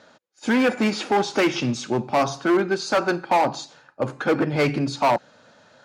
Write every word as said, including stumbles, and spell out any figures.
Three of these four stations will pass through the southern parts of Copenhagen's harbour.